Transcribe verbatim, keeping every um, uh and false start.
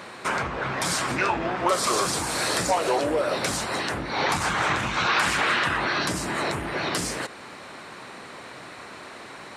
New record. Final round.